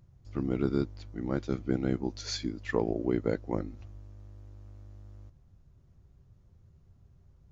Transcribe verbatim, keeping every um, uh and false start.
Permitted it, we might have been able to see the trouble way back when.